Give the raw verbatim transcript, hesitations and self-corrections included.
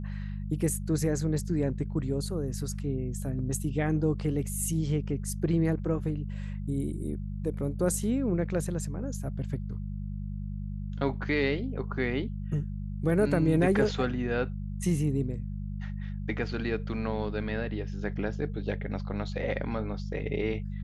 y que tú seas un estudiante curioso de esos que están investigando, que le exige, que exprime al profe y, y de pronto así una clase a la semana está perfecto. Ok, ok. Bueno, Mm, también De hay... o- casualidad, Sí, sí, dime. de casualidad tú no de me darías esa clase, pues ya que nos conocemos, no sé.